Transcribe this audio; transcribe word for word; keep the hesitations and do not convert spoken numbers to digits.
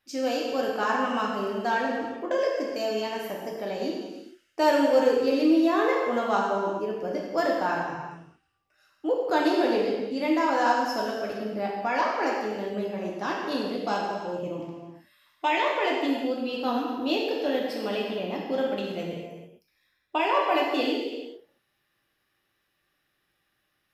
சுவை ஒரு காரணமாக இருந்தாலும் உடலுக்கு தேவையான சத்துக்களை தரும் ஒரு எளிமையான உணவாகவும் இருப்பது ஒரு காரணம். முக்கனிகளில் இரண்டாவதாக சொல்லப்படுகின்ற பலாப்பழத்தின் நன்மைகளைத்தான் இன்று பார்க்க போகிறோம். பலாப்பழத்தின் பூர்வீகம் மேற்கு தொடர்ச்சி மலைகள் என கூறப்படுகிறது. பலாப்பழத்தில்